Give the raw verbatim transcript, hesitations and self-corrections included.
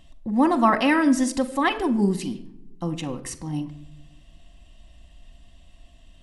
One of our errands is to find a Woozy, Ojo explained.